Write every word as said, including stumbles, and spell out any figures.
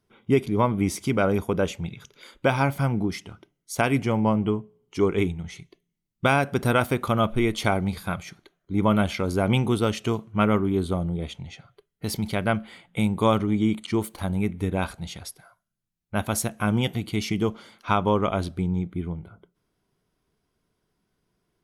یک لیوان ویسکی برای خودش میریخت. به حرفم گوش داد. سری جنباند و جرعه‌ای نوشید. بعد به طرف کاناپه چرمی خم شد. لیوانش را زمین گذاشت و مرا روی زانویش نشاند. حس می‌کردم انگار روی یک جفت تنه درخت نشستم. نفس عمیقی کشید و هوا را از بینی بیرون داد.